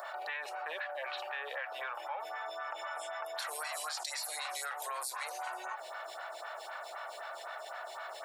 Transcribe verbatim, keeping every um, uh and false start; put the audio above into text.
Stay safe and stay at your home. Throw use tissue in your clothes bin.